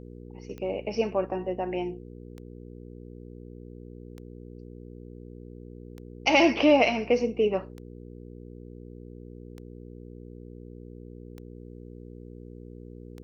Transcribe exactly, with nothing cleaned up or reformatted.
Así que es importante también. ¿En qué, en qué sentido?